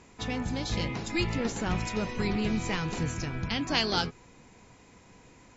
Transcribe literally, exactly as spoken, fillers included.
transmission. Treat yourself to a premium sound system. Anti-lock